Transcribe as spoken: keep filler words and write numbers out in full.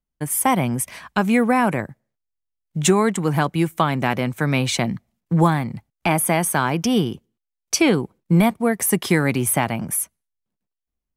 the settings of your router. George will help you find that information. one. S S I D. two. Network security settings.